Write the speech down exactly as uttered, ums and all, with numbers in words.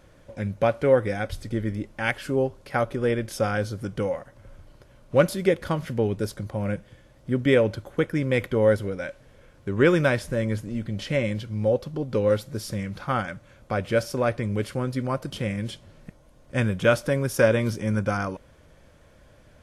and butt door gaps to give you the actual calculated size of the door. Once you get comfortable with this component, you'll be able to quickly make doors with it. The really nice thing is that you can change multiple doors at the same time by just selecting which ones you want to change and adjusting the settings in the dialog.